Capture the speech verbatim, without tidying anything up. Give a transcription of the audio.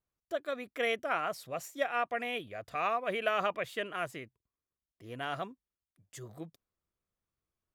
पुस्तकविक्रेता स्वस्य आपणे यथा महिलाः पश्यन् आसीत् तेनाहं जुगुप्साम्।